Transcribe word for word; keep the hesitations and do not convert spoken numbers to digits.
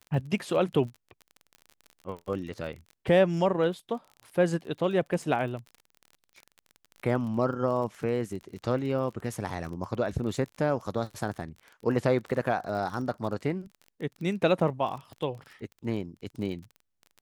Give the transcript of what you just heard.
هديك سؤال توب. قول لي طيب. كام مرة يا اسطى فازت ايطاليا بكأس العالم؟ كام مرة فازت إيطاليا بكأس العالم؟ هم خدوها ألفين وستة وخدوها سنة تانية. قول لي طيب كده كا- آه، عندك مرتين. اتنين تلاتة اربعة، اختار. اتنين اتنين.